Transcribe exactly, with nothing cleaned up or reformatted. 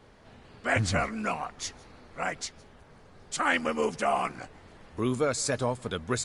Better not. Right. Time we moved on. Bruver set off at a brisk